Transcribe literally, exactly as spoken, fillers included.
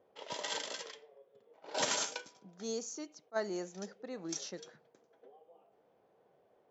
десять полезных привычек